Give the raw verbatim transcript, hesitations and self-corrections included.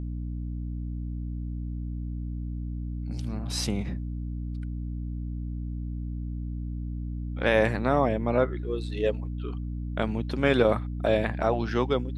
Hum, Sim. É, não, é maravilhoso e é muito, é muito melhor. É, ah, o jogo é muito